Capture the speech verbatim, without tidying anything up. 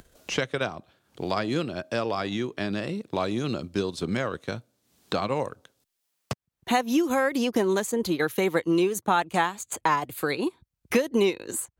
Check it out. LiUNA, L I U N A, liuna builds america dot org. Have you heard you can listen to your favorite news podcasts ad-free? Good news.